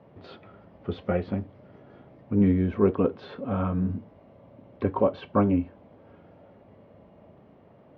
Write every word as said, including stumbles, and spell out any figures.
for spacing. When you use Wriglets, um, they're quite springy.